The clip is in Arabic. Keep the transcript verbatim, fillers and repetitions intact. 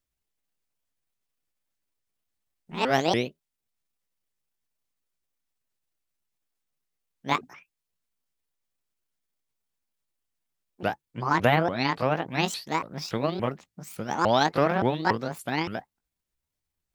لأ. لأ، ما هو ده وقع طارق ماشي، لأ مش هجوم برضه، بس لأ هو طارق جون برضه بس تمام لأ.